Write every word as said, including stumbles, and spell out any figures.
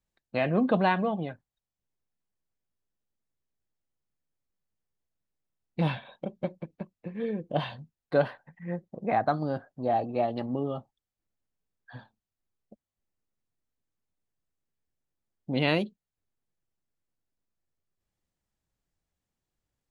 Gà nướng cơm lam đúng không nhỉ? Cơ- gà tắm mưa, gà gà nhầm mưa. Mười hai.